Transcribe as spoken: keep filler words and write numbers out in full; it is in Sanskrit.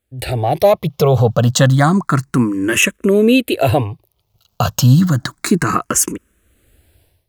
धमातापित्रोः परिचर्यां कर्तुं न शक्नोमीति अहम् अतीव दुःखितः अस्मि।